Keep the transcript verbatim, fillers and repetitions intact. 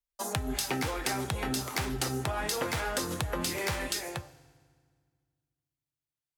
Только в них утопаю я, yeah, yeah.